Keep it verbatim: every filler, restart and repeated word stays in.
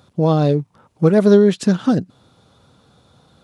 Why, whatever there is to hunt.